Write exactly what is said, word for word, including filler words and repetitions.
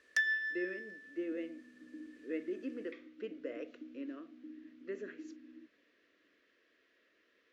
They went, they went, when they give me the feedback, you know, there's a